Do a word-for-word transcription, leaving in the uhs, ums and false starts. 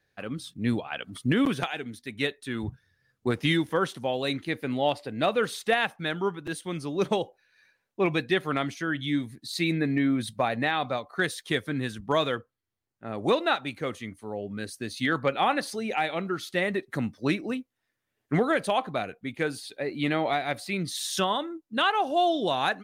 items, new items, news items to get to with you. First of all, Lane Kiffin lost another staff member, but this one's a little, little bit different. I'm sure you've seen the news by now about Chris Kiffin, his brother, uh, will not be coaching for Ole Miss this year. But honestly, I understand it completely. And we're going to talk about it because, uh, you know, I, I've seen some, not a whole lot,